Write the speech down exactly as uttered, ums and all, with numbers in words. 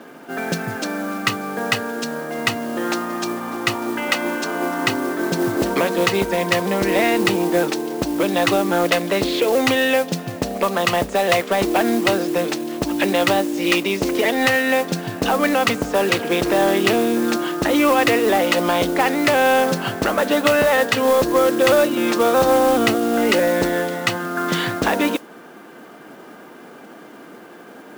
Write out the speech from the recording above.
My story time them no let me go. When I go out them they show me love. But my matter like right and positive. I never see this kind of love. I will not be solid without you. And you are the light in my candle. From a jiggle let you a brother evil. Yeah. I be